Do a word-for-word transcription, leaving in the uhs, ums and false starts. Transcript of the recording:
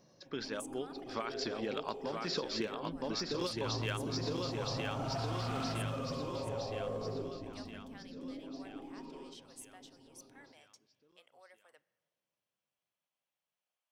Per zeilboot vaart ze via de Atlantische Oceaan, de Stille Oceaan, de Stille Oceaan, de Stille Oceaan, de Stille Oceaan, de Stille Oceaan. Young County Planning Board would have to issue a special use permit in order for the